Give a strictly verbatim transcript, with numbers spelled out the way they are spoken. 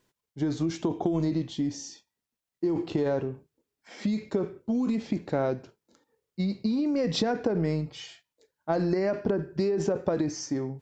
Jesus tocou nele e disse: eu quero, fica purificado. E imediatamente a lepra desapareceu.